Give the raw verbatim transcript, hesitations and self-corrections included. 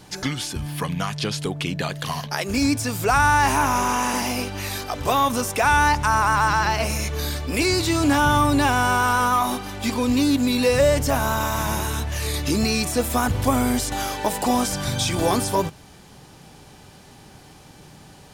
Exclusive from not just okay dot com. I need to fly high above the sky. I need you now, now. You gon' need me later. He needs a fat purse. Of course, she wants for